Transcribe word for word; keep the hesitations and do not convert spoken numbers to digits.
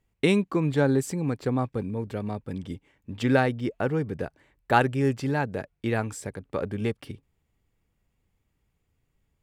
ꯏꯪ ꯀꯨꯝꯖꯥ ꯂꯤꯁꯤꯡ ꯑꯃ ꯆꯃꯥꯄꯟ ꯃꯧꯗ꯭ꯔꯥ ꯃꯥꯄꯟꯒꯤ ꯖꯨꯂꯥꯏꯒꯤ ꯑꯔꯣꯏꯕꯗ ꯀꯥꯔꯒꯤꯜ ꯖꯤꯂꯥꯗ ꯏꯔꯥꯡ ꯁꯥꯒꯠꯄ ꯑꯗꯨ ꯂꯦꯞꯈꯤ꯫